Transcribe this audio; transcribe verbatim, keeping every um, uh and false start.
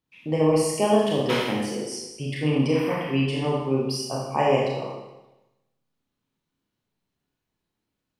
There were skeletal differences between different regional groups of Hayeto.